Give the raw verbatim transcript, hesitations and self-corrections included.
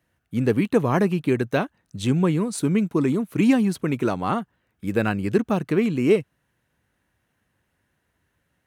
இந்த வீட்ட வாடகைக்கு எடுத்தா ஜிம்மையும் ஸ்விம்மிங் பூலையும் ஃப்ரீயா யூஸ் பண்ணிக்கலாமா? இத நான் எதிர்பார்க்கவே இல்லையே!